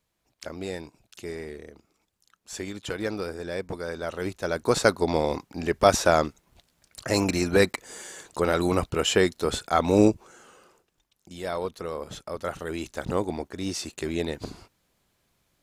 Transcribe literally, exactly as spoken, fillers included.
también que seguir choreando desde la época de la revista La Cosa, como le pasa a Ingrid Beck con algunos proyectos, a Mu y a, otros, a otras revistas, ¿no? Como Crisis, que viene